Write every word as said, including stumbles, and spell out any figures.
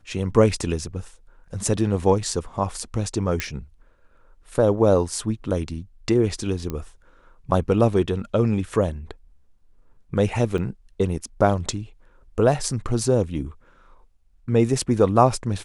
She embraced Elizabeth, and said in a voice of half-suppressed emotion, "Farewell, sweet lady, dearest Elizabeth, my beloved and only friend. May heaven, in its bounty, bless and preserve you. May this be the last misfortune